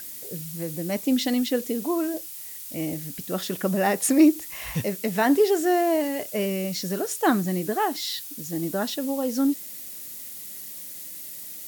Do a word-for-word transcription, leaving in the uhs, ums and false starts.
ובאמת עם שנים של תרגול, ופיתוח של קבלה עצמית, הבנתי שזה, שזה לא סתם, זה נדרש, זה נדרש עבור האיזון.